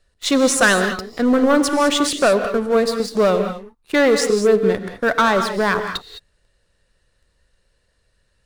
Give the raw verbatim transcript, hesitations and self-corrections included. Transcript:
She was silent, and when once more she spoke, her voice was low, curiously rhythmic, her eyes rapt.